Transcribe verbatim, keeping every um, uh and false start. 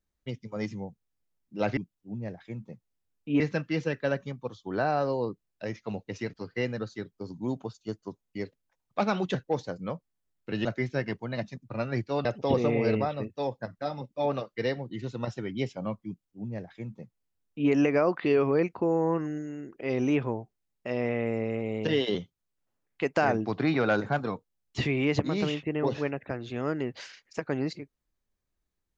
buenísimo, buenísimo. La gente une a la gente. Y esta empieza de cada quien por su lado, hay como que ciertos géneros, ciertos grupos, ciertos, ciertos... Pasan muchas cosas, ¿no? Pero llega una fiesta que ponen a Chente Fernández y todos, ya todos somos Sí, hermanos, sí. todos cantamos, todos nos queremos, y eso se me hace belleza, ¿no? Que une a la gente. Y el legado que dejó él con el hijo, eh, Sí, ¿qué el tal? potrillo, el Alejandro. Sí, ese man también Y tiene pues, buenas canciones. Estas canciones que